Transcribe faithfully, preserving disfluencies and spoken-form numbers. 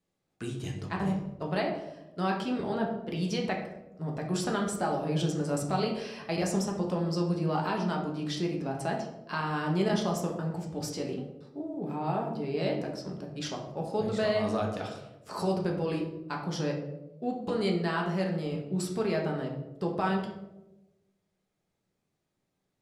Príde, dobre. Áno, dobre. No a kým ona príde, tak, no, tak už sa nám stalo, hej, že sme zaspali a ja som sa potom zobudila až na budík štyri dvadsať a nenašla som Anku v posteli. Fúha, kde je? Tak som tak išla po chodbe. Išla na záťah. V chodbe boli akože úplne nádherne usporiadané topánky.